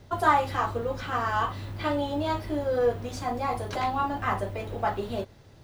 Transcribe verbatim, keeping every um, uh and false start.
เข้าใจค่ะคุณลูกค้าทางนี้เนี่ยคือดิฉันอยากจะแจ้งว่ามันอาจจะเป็นอุบัติเหตุ